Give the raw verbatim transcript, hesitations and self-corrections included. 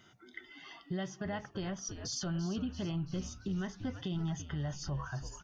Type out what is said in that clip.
Las brácteas son muy diferentes y más pequeñas que las hojas.